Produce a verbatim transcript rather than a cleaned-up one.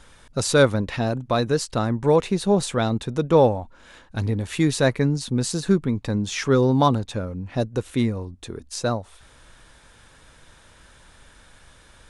A servant had by this time brought his horse round to the door, and in a few seconds Missus Hoopington's shrill monotone had the field to itself.